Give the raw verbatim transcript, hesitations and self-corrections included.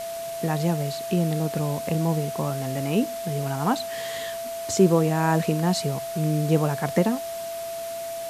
las llaves y en el otro el móvil con el D N I, no llevo nada más. Si voy al gimnasio llevo la cartera